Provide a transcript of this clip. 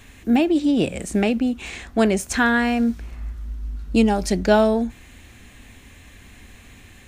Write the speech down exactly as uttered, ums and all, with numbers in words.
Maybe he is. Maybe when it's time, you know, to go,